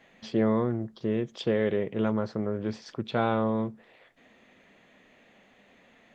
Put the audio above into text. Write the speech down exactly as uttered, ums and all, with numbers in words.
Qué chévere. El Amazonas yo sí he escuchado.